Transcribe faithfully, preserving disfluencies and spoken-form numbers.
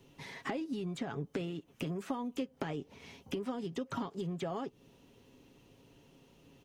喺現場被警方擊斃。警方亦都確認咗